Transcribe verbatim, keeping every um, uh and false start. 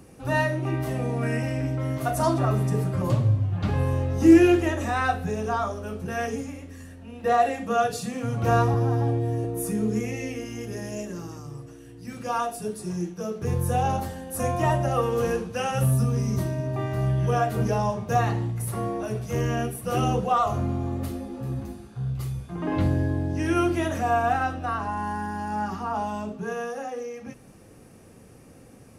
I told you I was difficult. You can have it on the plate, Daddy, but you got to eat it all. You got to take the bitter together with the sweet. When your back's against the wall, you can have my heart, baby.